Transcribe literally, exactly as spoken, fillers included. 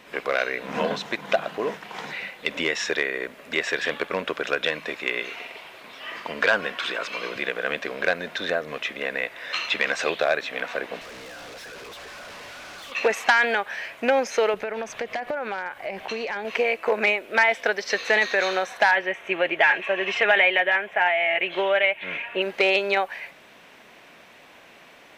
preparare un nuovo spettacolo e di essere, di essere sempre pronto per la gente che con grande entusiasmo, devo dire veramente con grande entusiasmo, ci viene, ci viene a salutare, ci viene a fare compagnia alla sera dello spettacolo. Quest'anno non solo per uno spettacolo, ma è qui anche come maestro d'eccezione per uno stage estivo di danza. Lo diceva lei, la danza è rigore, mm. impegno.